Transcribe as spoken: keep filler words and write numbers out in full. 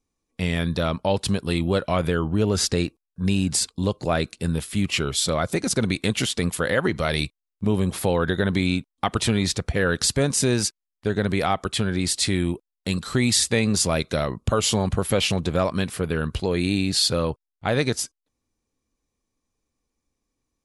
and um, ultimately what are their real estate needs look like in the future. So I think it's going to be interesting for everybody moving forward. There are going to be opportunities to pare expenses. There are going to be opportunities to increase things like uh, personal and professional development for their employees. So I think it's